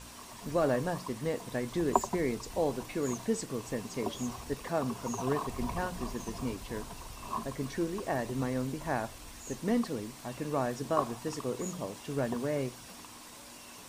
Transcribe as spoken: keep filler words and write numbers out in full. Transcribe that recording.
While I must admit that I do experience all the purely physical sensations that come from horrific encounters of this nature, I can truly add in my own behalf that mentally I can rise above the physical impulse to run away.